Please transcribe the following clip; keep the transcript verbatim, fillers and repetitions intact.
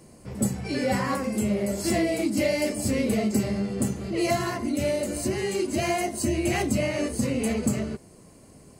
Jak nie przyjdzie, przyjedzie. Jak nie przyjdzie, przyjedzie, przyjedzie.